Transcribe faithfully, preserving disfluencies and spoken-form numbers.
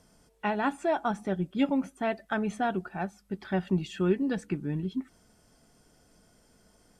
Erlasse aus der Regierungszeit Ammisaduqas betreffen die Schulden des gewöhnlichen Volkes.